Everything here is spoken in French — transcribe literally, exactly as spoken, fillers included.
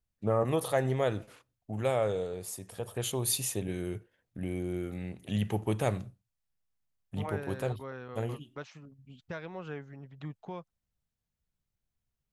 Mais un autre animal où là, euh, c'est très très chaud aussi, c'est le, le, l'hippopotame. Ouais, L'hippopotame, ouais, c'est ouais, une ouais. dinguerie. Bah, je suis carrément, j'avais vu une vidéo de quoi?